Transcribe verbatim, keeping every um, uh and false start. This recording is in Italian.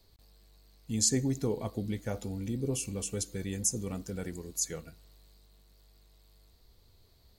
In seguito ha pubblicato un libro sulla sua esperienza durante la rivoluzione.